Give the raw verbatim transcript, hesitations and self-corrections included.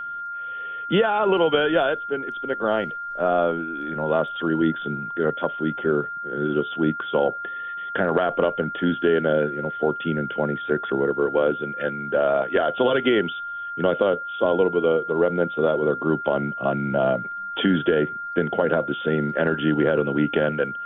Yeah, a little bit. Yeah, it's been it's been a grind. Uh, you know, last three weeks and get a tough week here this week. So kind of wrap it up on Tuesday in a you know fourteen and twenty-six or whatever it was. And and uh, yeah, it's a lot of games. You know, I thought saw a little bit of the, the remnants of that with our group on on uh, Tuesday. Didn't quite have the same energy we had on the weekend, and